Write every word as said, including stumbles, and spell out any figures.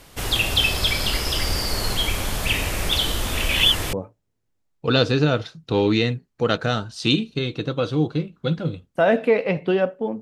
Hola César, ¿todo bien por acá? ¿Sí? ¿Qué, qué te pasó o qué? Cuéntame. ¿Sabes que estoy a punto